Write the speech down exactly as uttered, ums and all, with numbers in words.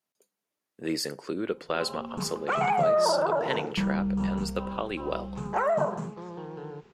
These include a plasma oscillating device, a penning trap, and the Polywell.